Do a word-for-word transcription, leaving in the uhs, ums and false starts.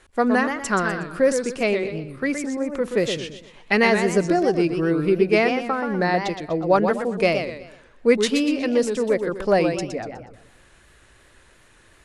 From that time, Chris became increasingly proficient, and as his ability grew, he began to find magic a wonderful game, which he and Mister Wicker played together.